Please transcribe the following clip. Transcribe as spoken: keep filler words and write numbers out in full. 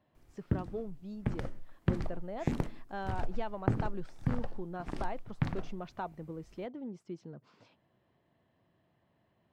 в цифровом виде в интернет. Я вам оставлю ссылку на сайт, просто это очень масштабное было исследование, действительно.